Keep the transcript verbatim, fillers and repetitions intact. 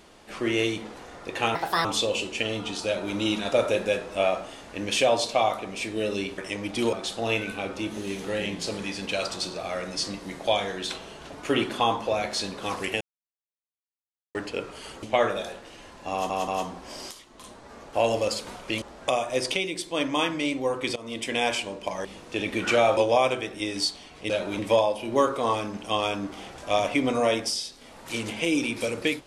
create the kind of social changes that we need. And I thought that, that uh, in Michelle's talk, and she really, and we do explaining how deeply ingrained some of these injustices are, and this requires a pretty complex and comprehensive to be part of that. Um, all of us being, uh, as Kate explained, my main work is on the international part. Did a good job. A lot of it is that we involve. We work on on uh, human rights in Haiti, but a big